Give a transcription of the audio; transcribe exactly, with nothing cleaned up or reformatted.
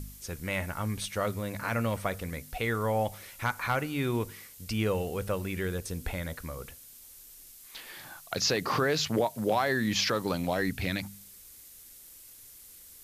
said, man, I'm struggling. I don't know if I can make payroll. How, how do you deal with a leader that's in panic mode? I'd say, Chris, wh- why are you struggling? Why are you panic?